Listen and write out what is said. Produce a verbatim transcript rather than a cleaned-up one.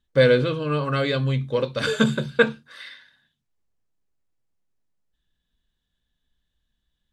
Pero eso es una, una vida muy corta.